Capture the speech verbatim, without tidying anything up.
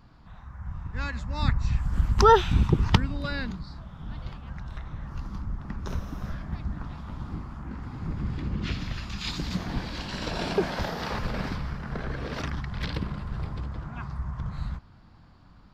Yeah, just watch. What? Through the lens.